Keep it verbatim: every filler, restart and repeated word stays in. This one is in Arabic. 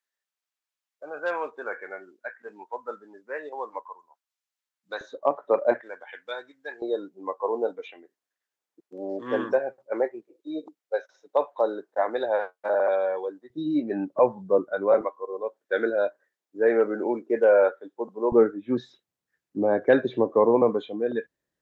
أنا زي ما قُلت لك، أنا الأكل المفضل بالنسبة لي هو المكرونات، بس أكتر أكلة باحبها جدًا هي المكرونة البشاميل، إمم. وكلتها في أماكن كتير، بس طبقًا اللي بتعملها والدتي من أفضل أنواع المكرونات، بتعملها زي ما بنقول كده في الfood bloggers juicy ما كلتش مكرونة بشاميل